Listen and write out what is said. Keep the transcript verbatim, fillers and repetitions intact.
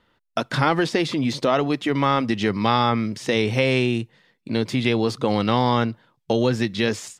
a conversation you started with your mom? Did your mom say, hey, you know, T J, what's going on? Or was it just